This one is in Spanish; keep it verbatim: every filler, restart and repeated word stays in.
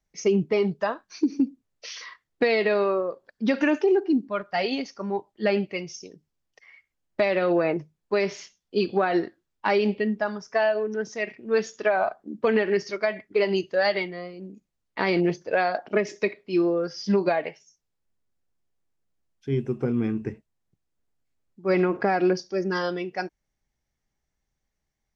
se intenta, pero yo creo que lo que importa ahí es como la intención. Pero bueno, pues igual ahí intentamos cada uno hacer nuestra, poner nuestro gar- granito de arena en, ahí en nuestros respectivos lugares. Sí, totalmente. Bueno, Carlos, pues nada, me encanta